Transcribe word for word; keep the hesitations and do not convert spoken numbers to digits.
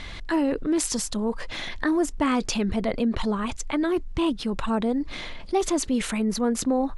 Oh, Mister Stork, I was bad-tempered and impolite, and I beg your pardon. Let us be friends once more.